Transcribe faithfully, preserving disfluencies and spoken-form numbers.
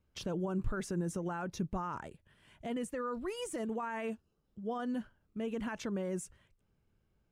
that one person is allowed to buy? And is there a reason why one Megan Hatcher Mays